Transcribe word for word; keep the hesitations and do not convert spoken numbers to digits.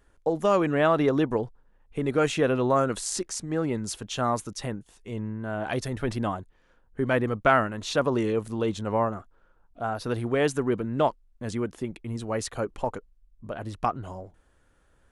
Although in reality a liberal, he negotiated a loan of six millions for Charles the Tenth in uh, eighteen twenty-nine, who made him a baron and chevalier of the Legion of Honour, uh, so that he wears the ribbon not, as you would think, in his waistcoat pocket, but at his buttonhole.